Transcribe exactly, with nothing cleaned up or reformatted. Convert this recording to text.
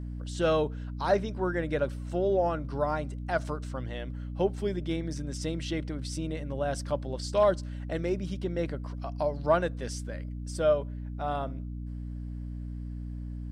So I think we're going to get a full-on grind effort from him. Hopefully the game is in the same shape that we've seen it in the last couple of starts, and maybe he can make a, a run at this thing. So um,